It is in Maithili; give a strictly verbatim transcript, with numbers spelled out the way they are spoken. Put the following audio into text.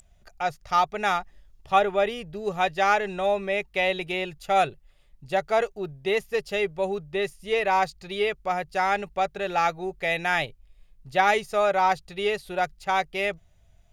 स्थापना फरवरी दू हजार नओमे कयल गेल छल, जकर उद्देश्य छै बहुउद्देशीय राष्ट्रीय पहचान पत्र लागू कयनाय, जाहिसँ राष्ट्रीय सुरक्षाकेँ